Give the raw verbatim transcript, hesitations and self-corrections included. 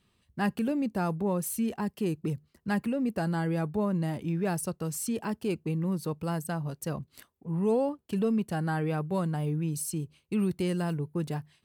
na kilomita abụọ si aka ekpe na kilomita narị abụọ na iri asatọ si aka ekpe n'ụzọ Plaza Hotel ruo kilomita narị abụọ na iri isii irutela Lokoja.